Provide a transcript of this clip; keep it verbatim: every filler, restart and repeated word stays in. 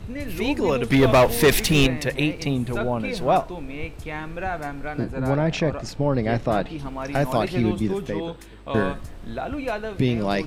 Figla to be about fifteen to eighteen to one as well. When I checked this morning, I thought I thought he would be the favorite, being like